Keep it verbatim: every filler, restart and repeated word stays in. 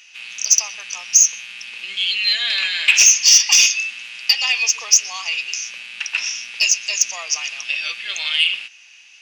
The stalker comes. And I'm, of course, lying. As, as far as I know. I hope you're lying.